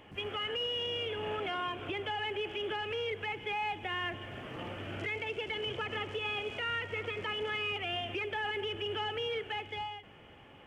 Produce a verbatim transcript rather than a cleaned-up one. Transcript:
cinco mil uno, ciento veinticinco mil pesetas, treinta y siete mil cuatrocientos sesenta y nueve, ciento veinticinco mil pesetas.